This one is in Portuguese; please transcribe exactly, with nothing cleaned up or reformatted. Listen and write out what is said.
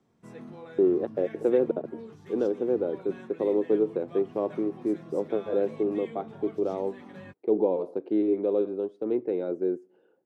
Sim, é, isso é verdade. Não, isso é verdade. Você falou uma coisa certa. Tem shoppings que oferecem uma parte cultural que eu gosto. Aqui em Belo Horizonte também tem. Às vezes